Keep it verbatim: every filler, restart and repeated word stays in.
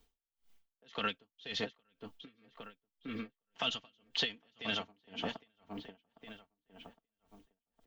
Es correcto, sí, sí, es correcto, sí, es correcto. Uh-huh. Falso, falso, sí, tienes razón, tienes razón, tienes razón, tienes razón, tienes razón.